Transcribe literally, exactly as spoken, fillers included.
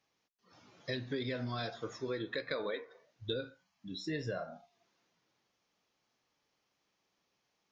Elle peut également être fourrée de cacahuètes, d'œufs, de sésame.